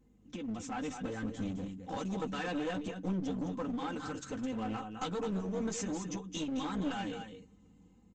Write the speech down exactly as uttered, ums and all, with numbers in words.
के मसारिफ बयान किए गए और ये बताया गया कि उन जगहों पर माल खर्च करने वाला अगर उन लोगों में से हो जो ईमान लाए